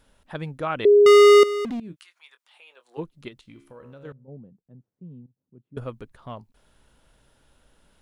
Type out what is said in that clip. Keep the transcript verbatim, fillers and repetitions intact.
Having got it, why do you give me the pain of looking at you for another moment and seeing what you have become?